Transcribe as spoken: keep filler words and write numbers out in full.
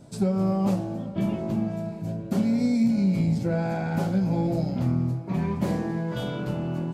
So please drive him home.